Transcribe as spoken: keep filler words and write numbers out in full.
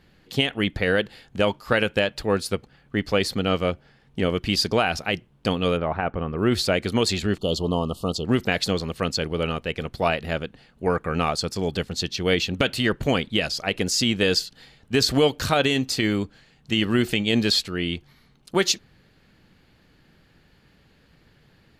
can't repair it, they'll credit that towards the replacement of a, you know, of a piece of glass. I don't know that that'll happen on the roof side, because most of these roof guys will know on the front side. RoofMax knows on the front side whether or not they can apply it and have it work or not. So it's a little different situation. But to your point, yes, I can see this. This will cut into the roofing industry, which